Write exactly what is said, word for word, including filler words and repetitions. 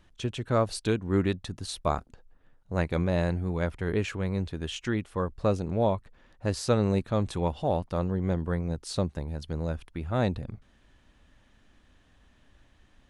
Chichikov stood rooted to the spot, like a man who, after issuing into the street for a pleasant walk, has suddenly come to a halt on remembering that something has been left behind him.